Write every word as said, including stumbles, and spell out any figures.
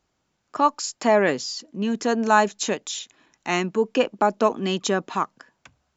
Cox Terrace Newton Life Church and Bukit Batok Nature Park